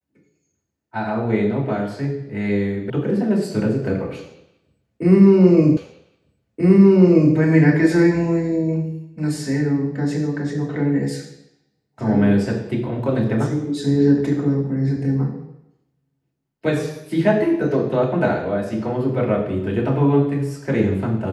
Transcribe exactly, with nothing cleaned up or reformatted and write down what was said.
Ah, bueno, parce. Eh, ¿tú crees en las historias de terror? Mm, mm, pues mira que soy muy, no sé, no, casi no, casi no creo en eso. O Como sea, medio escéptico con el tema. sí, soy escéptico con ese tema. Pues fíjate, te, te- te voy a contar algo así como súper rapidito. Yo tampoco antes creí en fantasmas.